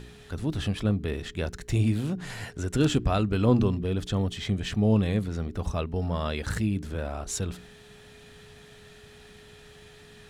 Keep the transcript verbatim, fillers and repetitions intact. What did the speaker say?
כתבו את השם שלהם בשגיאת כתיב. זה טריו שפעל בלונדון ב-אלף תשע מאות שישים ושמונה, וזה מתוך האלבום היחיד והסלף